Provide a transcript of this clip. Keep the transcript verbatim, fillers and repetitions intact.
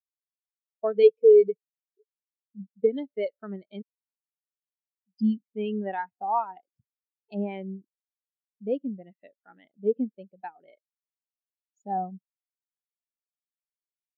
or they could benefit from an deep thing that I thought, and they can benefit from it. They can think about it. So